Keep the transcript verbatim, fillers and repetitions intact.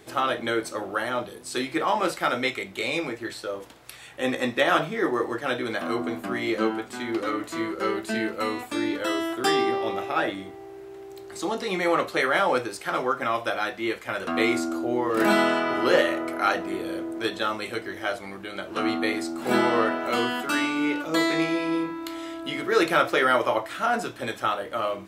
tonic notes around it. So you could almost kind of make a game with yourself. And, and down here, we're, we're kind of doing that open three, open two, O two, O two, O three, O three on the high E. So one thing you may want to play around with is kind of working off that idea of kind of the bass chord lick idea that John Lee Hooker has when we're doing that low E bass chord, O three, open E. You could really kind of play around with all kinds of pentatonic um,